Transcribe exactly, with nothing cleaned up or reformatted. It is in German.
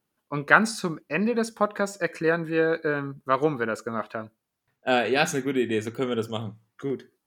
Und ganz zum Ende des Podcasts erklären wir, ähm, warum wir das gemacht haben. Äh, ja, ist eine gute Idee. So können wir das machen. Gut.